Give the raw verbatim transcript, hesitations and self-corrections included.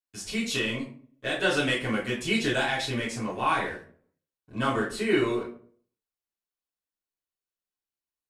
is teaching, that doesn't make him a good teacher. That actually makes him a liar. Number two,